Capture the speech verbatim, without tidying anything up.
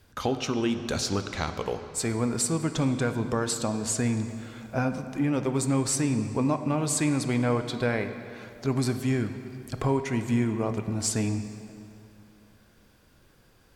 culturally desolate capital. See, when the silver-tongued devil burst on the scene, uh, you know, there was no scene. Well, not, not a scene as we know it today. There was a view, a poetry view rather than a scene.